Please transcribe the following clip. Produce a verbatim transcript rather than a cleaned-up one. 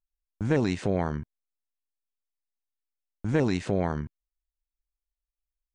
Villiform. Villiform.